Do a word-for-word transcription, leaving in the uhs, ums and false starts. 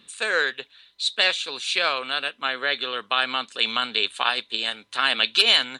third special show, not at my regular bi-monthly Monday, five p.m. time. Again,